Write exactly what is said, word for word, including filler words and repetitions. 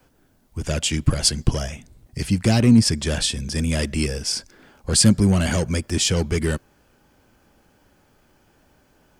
without you pressing play. If you've got any suggestions, any ideas, or simply want to help make this show bigger,